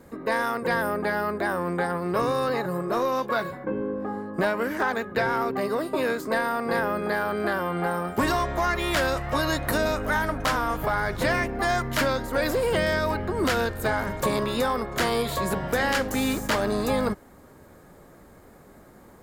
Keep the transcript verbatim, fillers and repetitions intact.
Down, down, down, down, down, no, they don't know better. Never had a doubt, they gon' hear us now, now, now, now, now. We gon' party up with a cup round a bonfire. Jacked up trucks, raising hell with the mud tie. Candy on the plane, she's a bad beat, money in the